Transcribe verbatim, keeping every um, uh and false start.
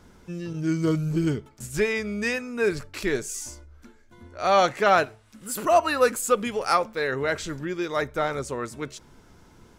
Deinonychus. Oh god. There's probably like some people out there who actually really like dinosaurs, which